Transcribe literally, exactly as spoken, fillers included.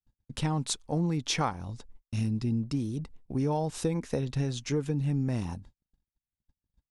Count's only child, and indeed we all think that it has driven him mad.